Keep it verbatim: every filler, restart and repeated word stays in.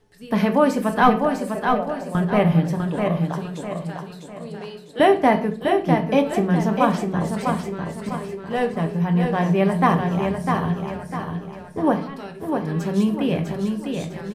että he voisivat auttaa oman perheensä tulosta. Löytääkö löytääkö etsimänsä vastauksen? Löytääkö hän jotain vielä tärkeää? Lue, luetansa niin tietä, niin tietä.